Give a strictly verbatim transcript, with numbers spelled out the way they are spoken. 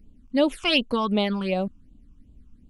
No fake, old man Leo.